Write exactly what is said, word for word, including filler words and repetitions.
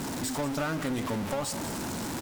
Si scontra anche nei composti.